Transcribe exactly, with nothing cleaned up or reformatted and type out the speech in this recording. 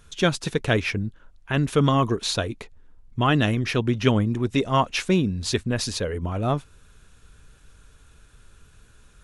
justification, and for Margaret's sake, my name shall be joined with the arch-fiend's, if necessary, my love.